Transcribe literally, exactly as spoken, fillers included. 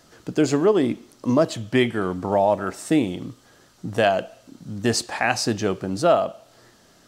But there's a really much bigger, broader theme that this passage opens up,